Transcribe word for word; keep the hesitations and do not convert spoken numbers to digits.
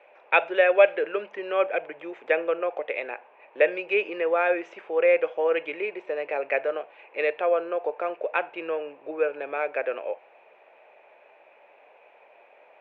Abdoulaye Wade lomtinoɗo Abdou Diouf jangganno koto ena Lamine Gueye ina wawi siforede hoorejo leydi Sénégal gadano ene tawanno ko kanko ardino gouvernement gadano o